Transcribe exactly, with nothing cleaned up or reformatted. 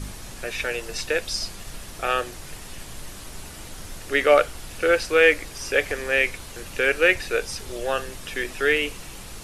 as shown in the steps. Um, we got first leg, second leg, and third leg, so that's one, two, three,